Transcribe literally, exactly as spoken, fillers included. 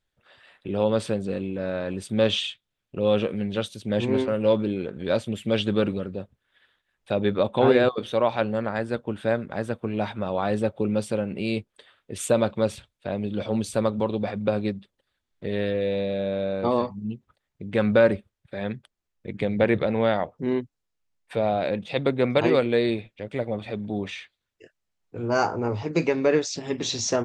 اللي هو مثلا زي ال- السماش، اللي هو ج- من جاست سماش مثلا، امم. اللي هو بال- بيبقى اسمه سماش دي برجر ده. فبيبقى قوي ايوه. قوي بصراحة، ان انا عايز اكل، فاهم، عايز اكل لحمة، او عايز اكل مثلا ايه، السمك مثلا، فاهم، لحوم السمك برضو بحبها جدا. إيه اه. فاهمني، الجمبري، فاهم، الجمبري بانواعه. امم. فبتحب الجمبري ايوه. ولا ايه؟ شكلك ما بتحبوش. لا انا بحب الجمبري بس ما بحبش السمك.